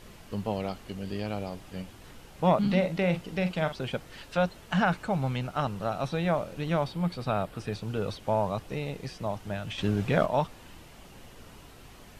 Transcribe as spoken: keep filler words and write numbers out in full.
de bara ackumulerar allting. Bra, mm. det, det, det kan jag absolut köpa. För att här kommer min andra, alltså jag, jag som också så här, precis som du har sparat i, i snart mer än tjugo år.